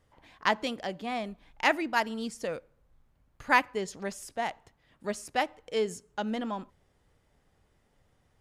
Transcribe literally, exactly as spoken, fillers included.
I think, again, everybody needs to practice respect. Respect is a minimum